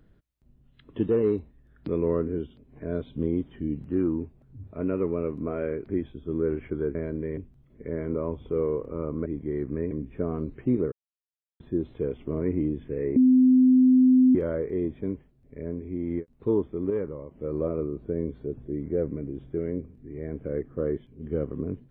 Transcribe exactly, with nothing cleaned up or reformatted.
Today, the Lord has asked me to do another one of my pieces of literature that I named, and also um, he gave me John Peeler. His testimony. He's a C I A agent, and he pulls the lid off a lot of the things that the government is doing, the Antichrist government.